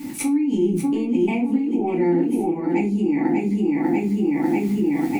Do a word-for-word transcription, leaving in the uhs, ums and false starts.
free in every order for a year, a year, a year, a year, a year.